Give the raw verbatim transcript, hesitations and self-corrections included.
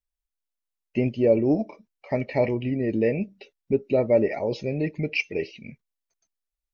Den Dialog kann Caroline Lent mittlerweile auswendig mitsprechen.